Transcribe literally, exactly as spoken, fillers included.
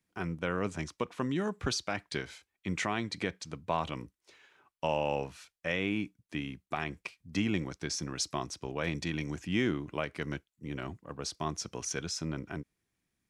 and there are other things. But from your perspective, in trying to get to the bottom of A, the bank dealing with this in a responsible way and dealing with you like a, you know, a responsible citizen and, and